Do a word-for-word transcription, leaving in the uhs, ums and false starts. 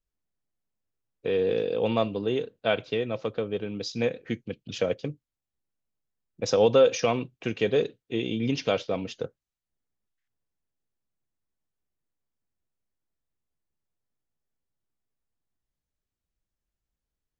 Ee, ondan dolayı erkeğe nafaka verilmesine hükmetmiş hakim. Mesela o da şu an Türkiye'de e, ilginç karşılanmıştı.